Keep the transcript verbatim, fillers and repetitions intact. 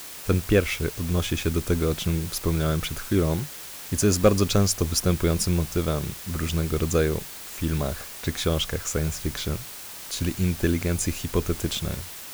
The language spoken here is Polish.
Ten pierwszy odnosi się do tego, o czym wspomniałem przed chwilą i co jest bardzo często występującym motywem w różnego rodzaju filmach czy książkach science fiction, czyli inteligencje hipotetyczne,